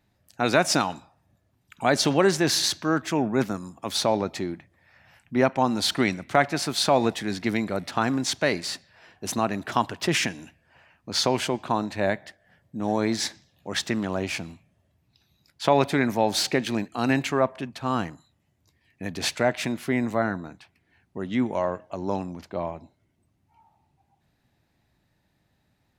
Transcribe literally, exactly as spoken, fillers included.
How does that sound? All right, so what is this spiritual rhythm of solitude? Be up on the screen. The practice of solitude is giving God time and space. It's not in competition with social contact, noise, or stimulation. Solitude involves scheduling uninterrupted time in a distraction-free environment where you are alone with God.